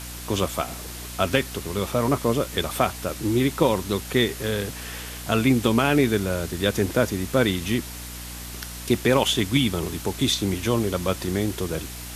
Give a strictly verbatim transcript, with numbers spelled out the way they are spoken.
cosa fare. Ha detto che voleva fare una cosa e l'ha fatta. Mi ricordo che eh, all'indomani della, degli attentati di Parigi, che però seguivano di pochissimi giorni l'abbattimento del